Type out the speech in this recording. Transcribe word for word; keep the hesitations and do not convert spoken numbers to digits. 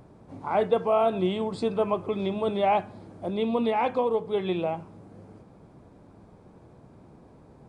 ಆಯ್ತಪ್ಪ, ನೀವು ಹುಡ್ಸಿದ ಮಕ್ಕಳು ನಿಮ್ಮನ್ನು ಯಾ ನಿಮ್ಮನ್ನು ಯಾಕೆ ಅವ್ರು ಒಪ್ಪಿಕೊಳ್ಳಲಿಲ್ಲ?